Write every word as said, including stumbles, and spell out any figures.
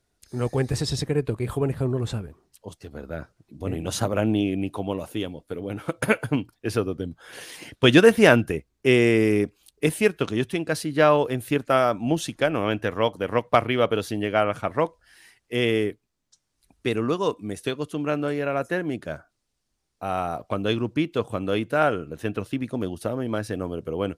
No cuentes ese secreto, que hay jóvenes que aún no lo saben. Hostia, es verdad. Bueno, y no sabrán ni, ni cómo lo hacíamos, pero bueno, es otro tema. Pues yo decía antes, eh, es cierto que yo estoy encasillado en cierta música, normalmente rock, de rock para arriba, pero sin llegar al hard rock, eh, pero luego me estoy acostumbrando a ir a la térmica, a, cuando hay grupitos, cuando hay tal, el centro cívico, me gustaba más ese nombre, pero bueno,